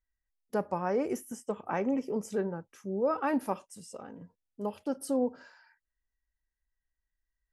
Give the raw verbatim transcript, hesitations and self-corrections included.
Dabei ist es doch eigentlich unsere Natur, einfach zu sein. Noch dazu